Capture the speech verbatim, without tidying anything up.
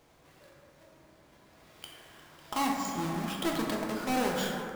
Ася, ну что ты такой хороший?